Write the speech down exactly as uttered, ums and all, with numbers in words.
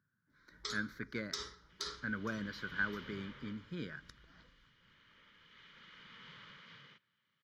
and forget an awareness of how we're being in here.